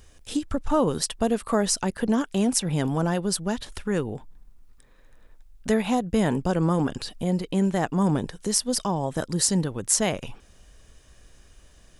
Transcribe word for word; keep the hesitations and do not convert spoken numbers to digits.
He proposed, but of course I could not answer him when I was wet through. There had been but a moment, and in that moment this was all that Lucinda would say.